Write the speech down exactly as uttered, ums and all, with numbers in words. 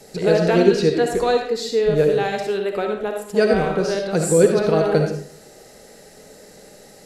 Ja, also dann das, das Goldgeschirr ja, vielleicht oder der goldene Platzteller. Ja, genau. Das, oder das also Gold ist gerade ganz...